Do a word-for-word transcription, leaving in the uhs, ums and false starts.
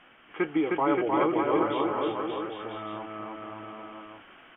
Could be a viable mode for us.